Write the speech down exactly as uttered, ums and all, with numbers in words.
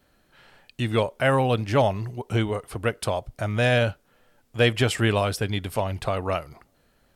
You've got Errol and John, who work for Bricktop, and they're, they've just realised they need to find Tyrone.